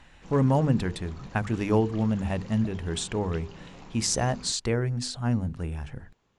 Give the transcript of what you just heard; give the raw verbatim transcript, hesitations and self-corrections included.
For a moment or two, after the old woman had ended her story, he sat staring silently at her.